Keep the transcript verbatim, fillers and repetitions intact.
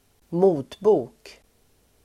Motbok